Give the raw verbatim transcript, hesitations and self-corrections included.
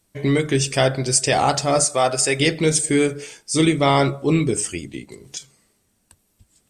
Möglichkeiten des Theaters war das Ergebnis für Sullivan unbefriedigend.